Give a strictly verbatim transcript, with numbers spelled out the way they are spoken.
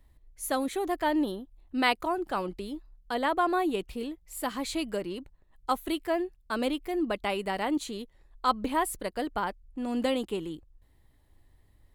संशोधकांनी Macon county, Alabama येथील सहाशे गरीब, आफ्रिकन अमेरिकन बटाईदारांची अभ्यास प्रकल्पात नोंदणी केली.